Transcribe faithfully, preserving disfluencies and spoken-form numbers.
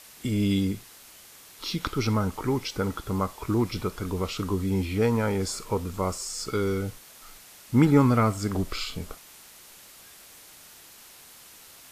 I ci, którzy mają klucz, ten, kto ma klucz do tego waszego więzienia, jest od was y, milion razy głupszy.